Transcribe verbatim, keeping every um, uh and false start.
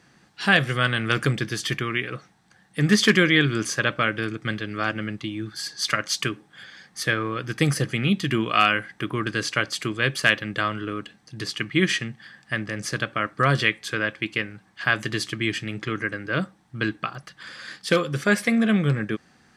Hi everyone and welcome to this tutorial. In this tutorial we'll set up our development environment to use Struts two. So the things that we need to do are to go to the Struts two website and download the distribution and then set up our project so that we can have the distribution included in the build path. So the first thing that I'm going to do